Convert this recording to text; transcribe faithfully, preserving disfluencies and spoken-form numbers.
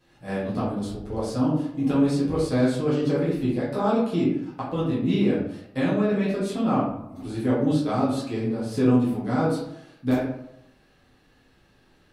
é, no tamanho da sua população. Então, esse processo a gente já verifica. É claro que a pandemia é um elemento adicional. Inclusive, alguns dados que ainda serão divulgados, né,